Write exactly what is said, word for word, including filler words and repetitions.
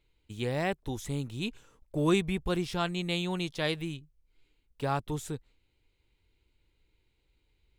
यैऽ, तुसें गी कोई बी परेशानी नेईं होनी चाहिदी। क्या तुस